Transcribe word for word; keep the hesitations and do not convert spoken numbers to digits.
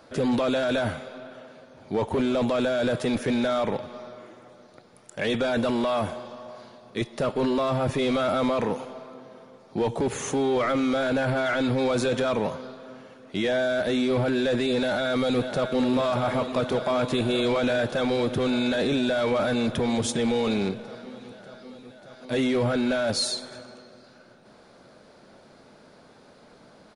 ضلالة وكل ضلالة في النار. عباد الله، اتقوا الله فيما أمر وكفوا عما نهى عنه وزجر. يا أيها الذين آمنوا اتقوا الله حق تقاته ولا تموتن إلا وأنتم مسلمون. أيها الناس،